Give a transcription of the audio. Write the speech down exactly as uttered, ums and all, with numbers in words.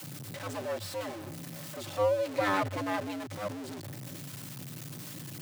cover their sin. Because holy God cannot be in the presence of